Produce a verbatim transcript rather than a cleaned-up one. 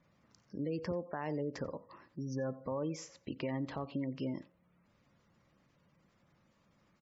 Little by little, the boys began talking again.